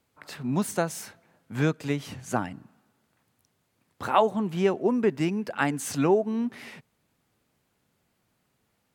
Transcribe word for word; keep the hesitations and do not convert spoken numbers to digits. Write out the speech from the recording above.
Muss das wirklich sein? Brauchen wir unbedingt einen Slogan,